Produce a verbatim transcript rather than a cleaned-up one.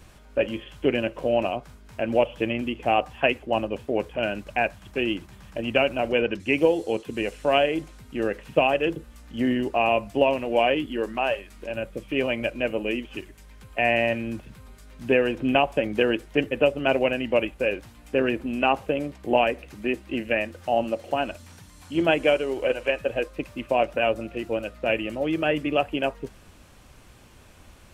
that you stood in a corner and watched an IndyCar take one of the four turns at speed. And you don't know whether to giggle or to be afraid. You're excited. You are blown away. You're amazed. And it's a feeling that never leaves you. And there is nothing, there is, it doesn't matter what anybody says, there is nothing like this event on the planet. You may go to an event that has sixty-five thousand people in a stadium, or you may be lucky enough to